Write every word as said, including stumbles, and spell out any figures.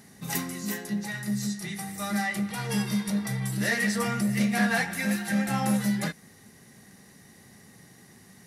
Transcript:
Ladies and gents, before I go, there is one thing I'd like you to know.